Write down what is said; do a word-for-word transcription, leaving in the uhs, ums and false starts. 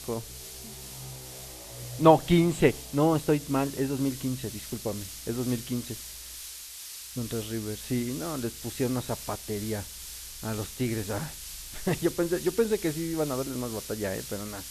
Fue. No, quince. No, estoy mal. Es dos mil quince, discúlpame. Es dos mil quince. Contra River. Sí, no, les pusieron una zapatería a los Tigres. Ah. yo pensé yo pensé que sí iban a darles más batalla, eh, pero nada.